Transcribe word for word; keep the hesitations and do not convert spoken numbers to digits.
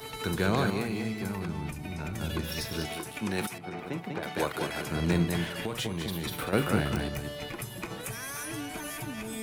them go, oh yeah, yeah, go and, you know, you sort of never think about what could happen. And then, then watching this program,